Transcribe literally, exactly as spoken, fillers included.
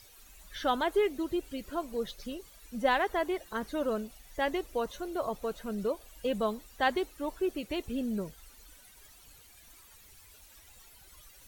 সমাজের দুটি পৃথক গোষ্ঠী যারা তাদের আচরণ, তাদের পছন্দ অপছন্দ এবং তাদের প্রকৃতিতে ভিন্ন।